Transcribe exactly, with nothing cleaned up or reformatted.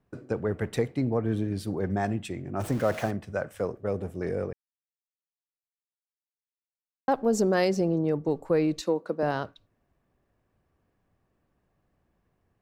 that we're protecting, what it is that we're managing. And I think I came to that relatively early. That was amazing in your book, where you talk about